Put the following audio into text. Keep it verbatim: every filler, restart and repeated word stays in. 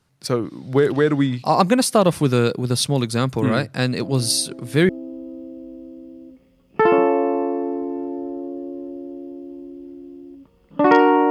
So where where do we? I'm going to start off with a with a small example, mm. right? And it was very.